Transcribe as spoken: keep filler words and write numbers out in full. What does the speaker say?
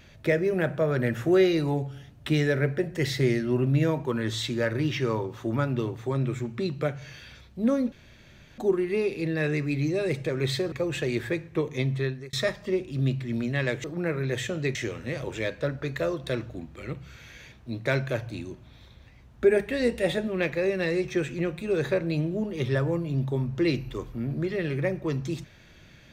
que había una pava en el fuego, que de repente se durmió con el cigarrillo fumando, fumando su pipa. No incurriré en la debilidad de establecer causa y efecto entre el desastre y mi criminal acción, una relación de acción, ¿eh? O sea, tal pecado, tal culpa, ¿no? Tal castigo. Pero estoy detallando una cadena de hechos y no quiero dejar ningún eslabón incompleto. Miren el gran cuentista